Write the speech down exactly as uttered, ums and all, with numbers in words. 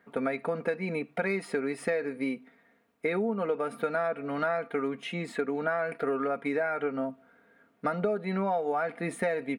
Ma i contadini presero i servi e uno lo bastonarono, un altro lo uccisero, un altro lo lapidarono. Mandò di nuovo altri servi